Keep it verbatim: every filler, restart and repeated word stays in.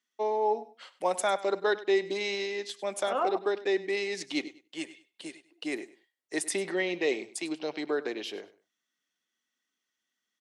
One time for the birthday bitch. One time oh. for the birthday bitch. Get it, get it, get it, get it. It's T Green Day. T was doing for your birthday this year.